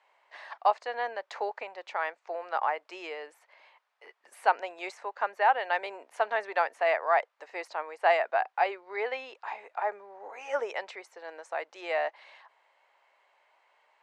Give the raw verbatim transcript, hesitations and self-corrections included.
Often in the talking to try and form the ideas, something useful comes out. And I mean, sometimes we don't say it right the first time we say it, but I really, I, I'm really interested in this idea